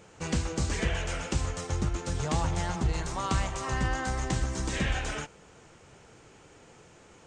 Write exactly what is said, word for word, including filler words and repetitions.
Your hand in my hand.